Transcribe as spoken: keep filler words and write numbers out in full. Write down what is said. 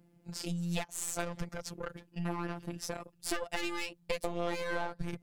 Yes, I don't think that's a word. No, I don't think so. So anyway, it's weird.